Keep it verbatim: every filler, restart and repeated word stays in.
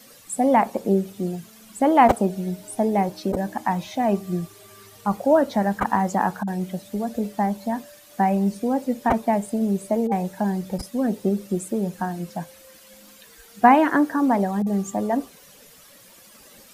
Sallah ta ɗaya kenan. Sallah ta biyu sallah ce raka'a sha biyu. A kowace raka'a za a karanta suratul Fatiha, bayan suratul Fatiha sai mai sallah ya karanta surar da yake so ya karanta. Bayan an kammala wannan sallar